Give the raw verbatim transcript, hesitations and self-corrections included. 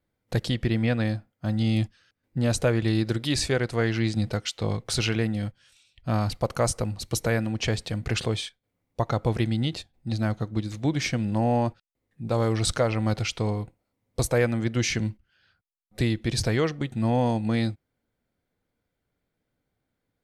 такие перемены, они не оставили и другие сферы твоей жизни, так что, к сожалению, с подкастом, с постоянным участием пришлось пока повременить. Не знаю, как будет в будущем, но давай уже скажем это, что постоянным ведущим ты перестаешь быть, но мы